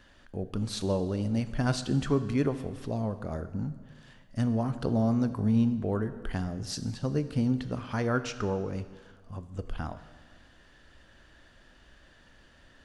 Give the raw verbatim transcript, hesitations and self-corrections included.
opened slowly, and they passed into a beautiful flower garden and walked along the green-bordered paths until they came to the high-arched doorway of the palace.